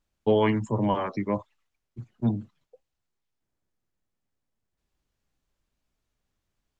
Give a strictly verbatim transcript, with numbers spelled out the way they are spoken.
o informatico. Mm.